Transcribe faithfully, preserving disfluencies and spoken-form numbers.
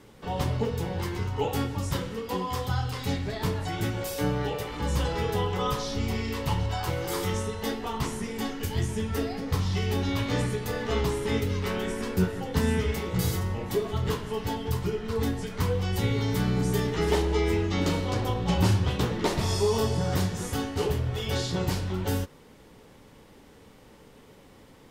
Como simplement la liberté, comme simplement marcher. Laissez-nous penser, laissez-nous bouger, laissez-nous danser, laissez-nous foncer. On fera notre monde de l'autre côté. Vous êtes de l'autre côté, non, non, non, non. Oh, dance, don't nation.